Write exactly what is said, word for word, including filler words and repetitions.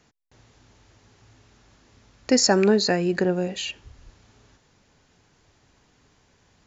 ты со мной заигрываешь